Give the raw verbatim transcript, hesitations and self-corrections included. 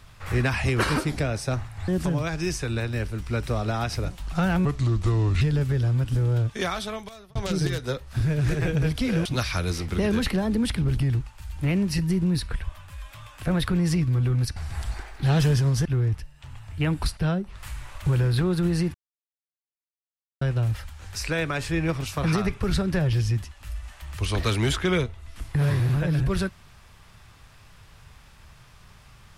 ينحي في كاسة طبعا واحد يسأل هنا في البلاتو على عشرة اه مثله دوش جيلا بيلها مثله ايه عشرة من بعد فما زيادة بالكيلو نحى لازم بالكيلو المشكلة عندي مشكلة بالكيلو يعني انت تزيد مسكله فما شكون يزيد من له المسكل العشرة يصيرون سلوات ينقص تاي ولا زوز ويزيد يضاف سلايم عشرين يخرج فرحان نزيدك بورسنتاج زيدي بورسنتاج مسكلة البورسنتاج